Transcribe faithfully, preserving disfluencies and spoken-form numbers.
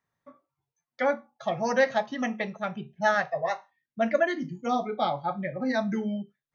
ก็ขอโทษด้วยครับที่มันเป็นความผิดพลาด แต่ว่ามันก็ไม่ได้ผิดทุกรอบหรือเปล่าครับ? เนี่ยก็พยายามดู